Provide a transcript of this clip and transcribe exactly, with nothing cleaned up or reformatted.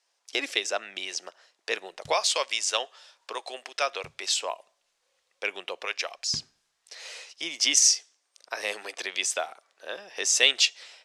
Ele fez a mesma pergunta. Qual a sua visão para o computador pessoal? Perguntou para o Jobs. E ele disse, em uma entrevista né, recente,